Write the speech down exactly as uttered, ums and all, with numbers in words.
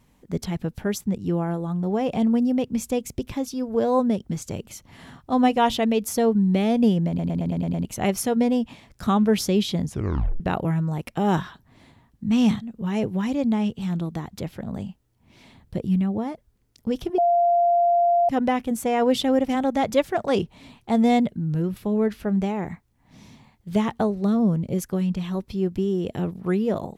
the type of person that you are along the way, and when you make mistakes, because you will make mistakes. Oh my gosh, I made so many, many, many, many, many, I have so many conversations about where I'm like, ugh, man, why, why didn't I handle that differently? But you know what? We can be come back and say, I wish I would have handled that differently, and then move forward from there. That alone is going to help you be a real